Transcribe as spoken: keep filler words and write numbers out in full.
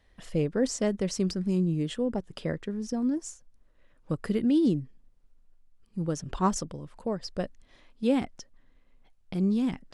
Faber said there seemed something unusual about the character of his illness. What could it mean? It was impossible, of course, but yet, and yet,